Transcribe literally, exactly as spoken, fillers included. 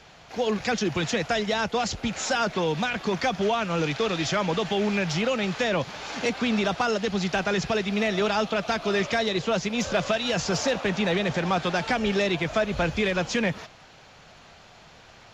Col calcio di punizione tagliato ha spizzato Marco Capuano al ritorno, dicevamo, dopo un girone intero, e quindi la palla depositata alle spalle di Minelli. Ora altro attacco del Cagliari sulla sinistra, Farias serpentina, viene fermato da Camilleri che fa ripartire l'azione.